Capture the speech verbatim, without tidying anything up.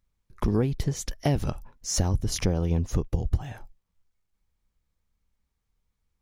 Greatest ever South Australian football player.